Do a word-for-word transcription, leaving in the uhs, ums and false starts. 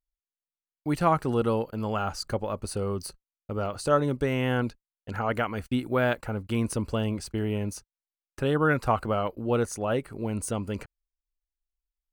we talked a little in the last couple episodes about starting a band and how I got my feet wet, kind of gained some playing experience. Today we're going to talk about what it's like when something